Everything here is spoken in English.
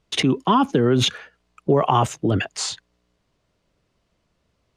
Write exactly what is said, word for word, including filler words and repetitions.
to authors were off limits.